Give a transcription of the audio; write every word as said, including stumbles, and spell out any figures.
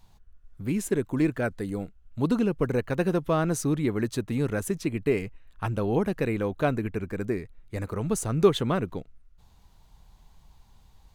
வீசுற குளிர் காத்தையும் முதுகுல படுற கதகதப்பான சூரிய வெளிச்சத்தையும் ரசிச்சுக்கிட்டே அந்த ஓடக்கரையில உக்காந்துக்கிட்டு இருக்கறது எனக்கு ரொம்ப சந்தோஷமா இருக்கும்.